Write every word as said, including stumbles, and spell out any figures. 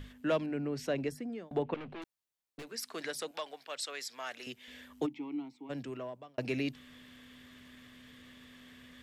lwamnunusa ngesinyobo khona kwisikhundla sokuba ngumphathiswa wezimali uJonas Wandula wabanga ngelithi